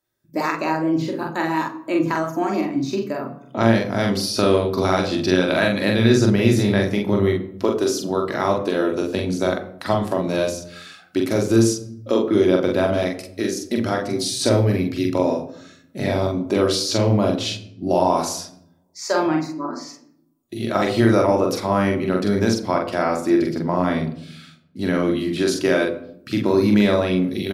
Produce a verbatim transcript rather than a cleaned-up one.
back out in Chicago, uh, in California, in Chico. I, I'm so glad you did. And, and it is amazing, I think, when we put this work out there, the things that come from this, because this opioid epidemic is impacting so many people, and there's so much loss. So much loss. I hear that all the time, you know, doing this podcast, The Addicted Mind, you know, you just get people emailing, you